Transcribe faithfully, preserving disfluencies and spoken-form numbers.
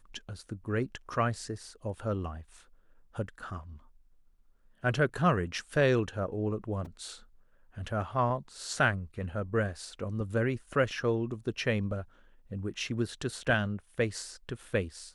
as the great crisis of her life had come. And her courage failed her all at once, and her heart sank in her breast on the very threshold of the chamber in which she was to stand face to face